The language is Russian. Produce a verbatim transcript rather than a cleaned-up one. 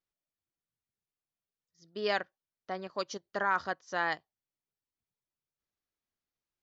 сбер таня хочет трахаться